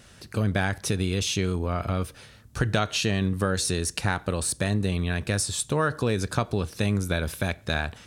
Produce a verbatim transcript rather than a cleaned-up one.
Going back to the issue uh, of production versus capital spending, you know, I guess historically there's a couple of things that affect that.